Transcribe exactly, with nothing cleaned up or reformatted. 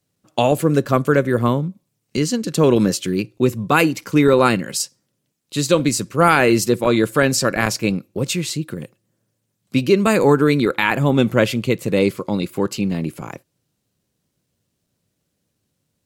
all from the comfort of your home, isn't a total mystery with Byte clear aligners. Just don't be surprised if all your friends start asking, what's your secret? Begin by ordering your at-home impression kit today for only fourteen ninety-five dollars.